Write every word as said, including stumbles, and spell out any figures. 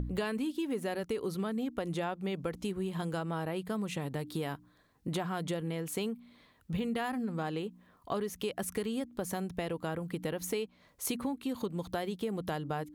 گاندھی کی وزارت عظمیٰ نے پنجاب میں بڑھتی ہوئی ہنگامہ آرائی کا مشاہدہ کیا، جہاں جرنیل سنگھ بھنڈارنوالے اور اس کے عسکریت پسند پیروکاروں کی طرف سے سکھوں کی خود مختاری کے مطالبات